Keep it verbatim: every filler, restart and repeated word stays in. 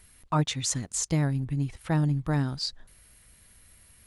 Archer sat staring beneath frowning brows.